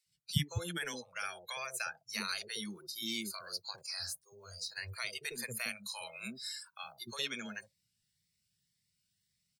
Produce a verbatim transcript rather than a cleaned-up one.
People You May Know ของเราก็จะย้ายไปอยู่ที่ Forest Podcast ด้วยฉะนั้นใครที่เป็นแฟนๆของ People You May Know นะ